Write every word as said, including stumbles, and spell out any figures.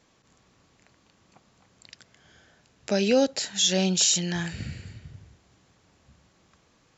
поет женщина